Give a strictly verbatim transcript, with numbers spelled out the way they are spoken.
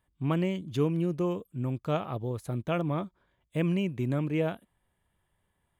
ᱢᱟᱱᱮ ᱡᱚᱢ ᱧᱩ ᱫᱚ ᱱᱚᱝᱠᱟ ᱟᱵᱚ ᱥᱟᱱᱛᱟᱲ ᱢᱟ ᱮᱢᱱᱤ ᱫᱤᱱᱟᱹᱢ ᱨᱮᱭᱟᱜ